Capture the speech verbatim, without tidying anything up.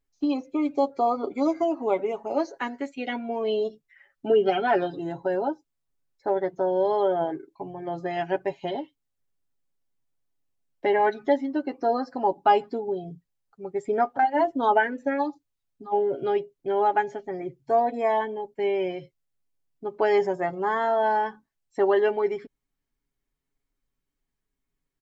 Sí, es que ahorita todo, yo dejé de jugar videojuegos, antes sí era muy, muy dada a los videojuegos, sobre todo como los de R P G, pero ahorita siento que todo es como pay to win, como que si no pagas, no avanzas, no, no, no avanzas en la historia, no te, no puedes hacer nada, se vuelve muy difícil